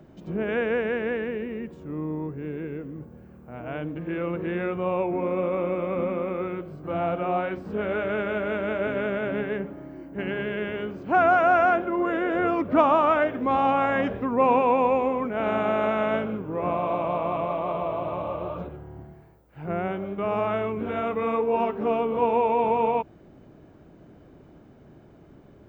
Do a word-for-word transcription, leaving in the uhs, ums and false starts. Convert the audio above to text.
Stay to him, and he'll hear the words that I say. His hand will guide my throne and rod, and I'll never walk alone.